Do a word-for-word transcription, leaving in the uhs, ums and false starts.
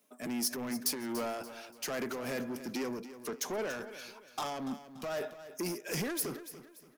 and he's going to uh, try to go ahead with the deal with, for Twitter. Um, but he, here's the